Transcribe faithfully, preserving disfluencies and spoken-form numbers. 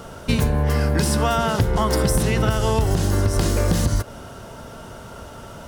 Le soir entre ses draps roses.